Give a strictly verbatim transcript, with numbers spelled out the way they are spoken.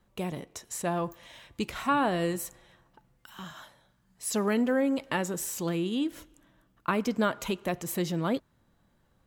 get it. So because uh, surrendering as a slave, I did not take that decision lightly.